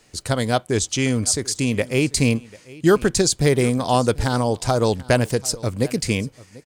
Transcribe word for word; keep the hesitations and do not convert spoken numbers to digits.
Coming up this June sixteenth to eighteenth, you're participating on the panel titled Benefits of Nicotine.